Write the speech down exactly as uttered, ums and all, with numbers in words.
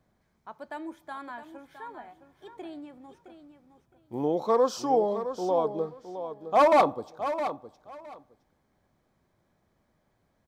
А потому что она шершавая и трение в ножку. Ну хорошо, ну, хорошо ладно, ладно. А лампочка, а лампочка, а лампочка.